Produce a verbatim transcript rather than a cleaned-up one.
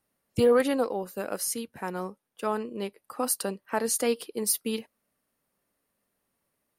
The original author of cPanel, John Nick Koston, had a stake in Speed.